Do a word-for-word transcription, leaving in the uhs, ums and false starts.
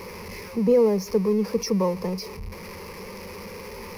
белая с тобой не хочу болтать